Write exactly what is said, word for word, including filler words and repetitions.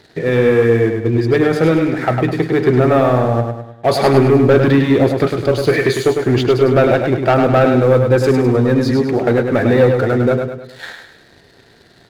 آآ بالنسبة لي مثلًا حبيت فكرة إن أنا أصحى من النوم بدري، أفطر فطار صحّي الصبح، مش لازم بقى الأكل بتاعنا بقى اللي هو الدسم ومليان زيوت وحاجات مقلية والكلام ده.